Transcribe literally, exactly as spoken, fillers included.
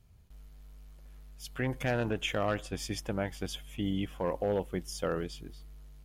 Sprint Canada charged a system access fee for all of its services.